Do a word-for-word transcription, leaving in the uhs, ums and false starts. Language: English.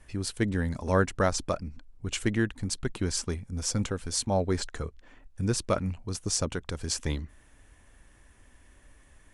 He was figuring a large brass button, which figured conspicuously in the center of his small waistcoat, and this button was the subject of his theme.